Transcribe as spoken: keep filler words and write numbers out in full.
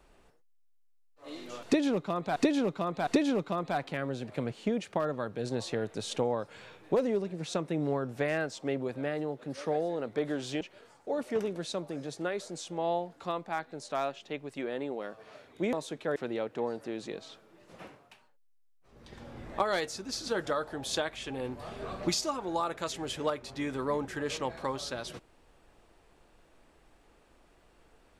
Digital compact, digital compact, digital compact cameras have become a huge part of our business here at the store. Whether you're looking for something more advanced, maybe with manual control and a bigger zoom, or if you're looking for something just nice and small, compact and stylish to take with you anywhere, we also carry for the outdoor enthusiasts. Alright, so this is our darkroom section, and we still have a lot of customers who like to do their own traditional process.